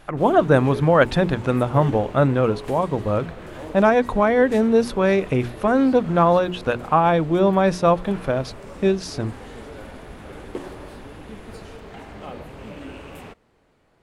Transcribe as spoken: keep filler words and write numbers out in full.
One of them was more attentive than the humble, unnoticed Wogglebug, and I acquired in this way a fund of knowledge that I will myself confess is simple.